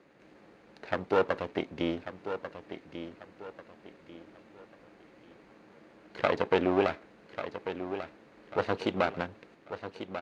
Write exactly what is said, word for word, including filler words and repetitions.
ทำตัวปกติดีทำตัวปกติดีทำตัวปกติดีทำตัวปกติดีใครจะไปรู้ล่ะใครจะไปรู้ล่ะว่าเขาคิดแบบนั้นว่าเขาคิดแบบ